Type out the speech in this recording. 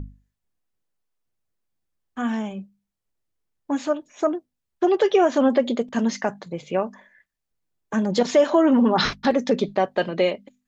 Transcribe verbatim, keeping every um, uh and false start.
はい。まあ、そ、その、その時はその時で楽しかったですよ。あの、女性ホルモンはある時ってあったので、